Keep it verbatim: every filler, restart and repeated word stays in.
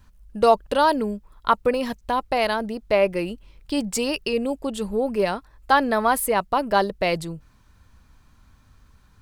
ਡਾਕਟਰਾਂ ਨੂੰ ਆਪਣੇ ਹੱਥਾਂ ਪੇਰਾਂ ਦੀ ਪੈ ਗਈ ਕੀ ਜੇ ਇਹਨੂੰ ਕੁੱਝ ਹੋ ਗਿਆ ਤਾਂ ਨਵਾਂ ਸਿਆਪਾ ਗਲ ਪੈ ਜੂ.